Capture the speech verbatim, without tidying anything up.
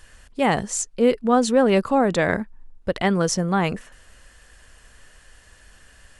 Yes, it was really a corridor, but endless in length.